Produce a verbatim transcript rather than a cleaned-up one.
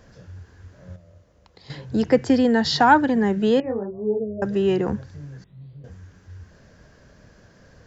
Екатерина Шаврина верила, верила, верю.